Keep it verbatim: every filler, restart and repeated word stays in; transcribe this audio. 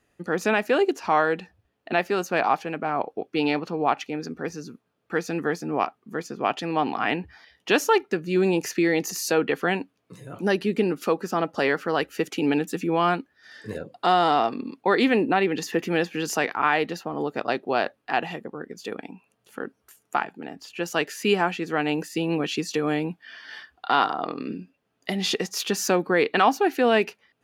in person. I feel like it's hard, and I feel this way often about being able to watch games in person person versus versus watching them online. Just like the viewing experience is so different. Yeah. Like you can focus on a player for like fifteen minutes if you want. Yeah. Um, or even not even just fifteen minutes, but just like I just want to look at like what Ada Hegerberg is doing for five minutes. Just like see how she's running, seeing what she's doing. Um, and it's just so great. And also I feel like